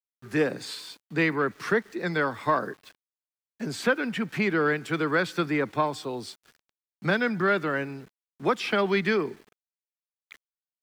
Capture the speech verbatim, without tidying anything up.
this, they were pricked in their heart, and said unto Peter and to the rest of the apostles, Men and brethren, what shall we do?